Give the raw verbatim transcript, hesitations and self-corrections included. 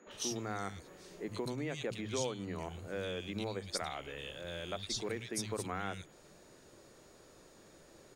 su una economia che ha bisogno eh, di nuove strade, eh, la sicurezza informatica,